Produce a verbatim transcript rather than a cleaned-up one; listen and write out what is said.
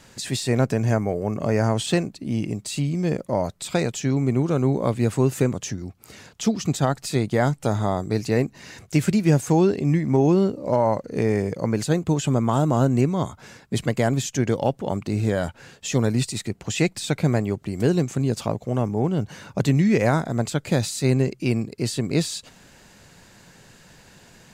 Hvis vi sender den her morgen, og jeg har jo sendt i en time og treogtyve minutter nu, og vi har fået femogtyve. Tusind tak til jer, der har meldt jer ind. Det er fordi, vi har fået en ny måde at, øh, at melde sig ind på, som er meget, meget nemmere. Hvis man gerne vil støtte op om det her journalistiske projekt, så kan man jo blive medlem for niogtredive kroner om måneden. Og det nye er, at man så kan sende en sms